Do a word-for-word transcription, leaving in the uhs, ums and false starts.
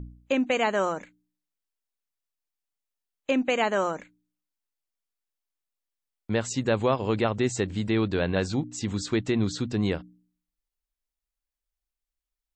Emperador. Emperador. Merci d'avoir regardé cette vidéo de Hanazu. Si vous souhaitez nous soutenir,